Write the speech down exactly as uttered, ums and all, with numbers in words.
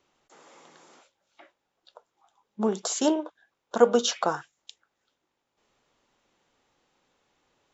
мультфильм про бычка